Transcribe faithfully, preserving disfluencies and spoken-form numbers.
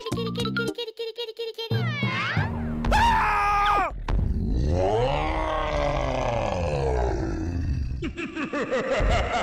kitty, kitty, kitty, kitty, kitty, kitty, kitty, kitty. Ah!